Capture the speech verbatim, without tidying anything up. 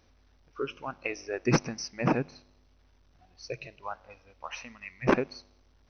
The first one is the distance method, and the second one is the parsimony methods.